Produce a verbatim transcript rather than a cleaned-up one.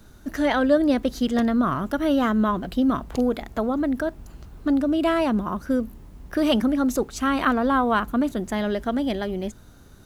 เคยเอาเรื่องนี้ไปคิดแล้วนะหมอก็พยายามมองแบบที่หมอพูดอะแต่ว่ามันก็มันก็ไม่ได้อะหมอคือคือเห็นเขามีความสุขใช่เอาแล้วเราอะเขาไม่สนใจเราเลยเขาไม่เห็นเราอยู่ใน